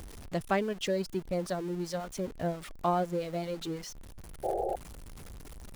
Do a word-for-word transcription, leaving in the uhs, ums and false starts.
The final choice depends on the resultant of all the advantages.